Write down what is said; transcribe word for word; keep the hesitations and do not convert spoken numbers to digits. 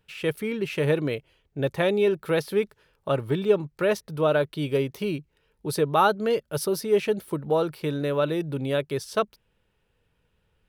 Sheffield शहर में Nathaniel Creswick और विलियम प्रेस्ट द्वारा की गई थी, उसे बाद में एसोसिएशन फ़ुटबॉल खेलने वाले दुनिया के सब